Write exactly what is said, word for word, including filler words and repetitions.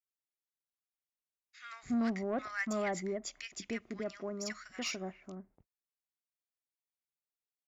Ну вот, молодец, молодец. Теперь, теперь тебя понял, все хорошо.